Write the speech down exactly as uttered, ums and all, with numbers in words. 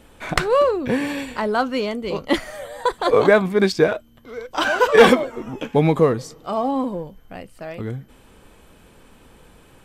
Woo! I love the ending. Oh, we haven't finished yet. Oh. Yeah, one more chorus. Oh, right, sorry. Okay.